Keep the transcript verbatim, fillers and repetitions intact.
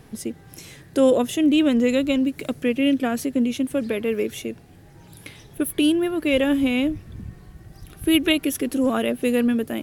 सी। तो option D बन जाएगा, can be operated in classic condition for better wave shape. Fifteen में वो कह रहा है फीडबैक किसके थ्रू आ रहा है, फिगर में बताएं।